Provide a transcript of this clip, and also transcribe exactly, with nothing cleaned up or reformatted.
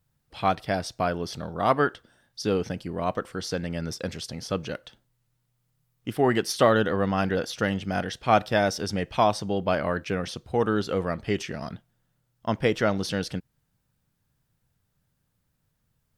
podcast by listener Robert. So thank you, Robert, for sending in this interesting subject. Before we get started, a reminder that Strange Matters podcast is made possible by our generous supporters over on Patreon. On Patreon, listeners can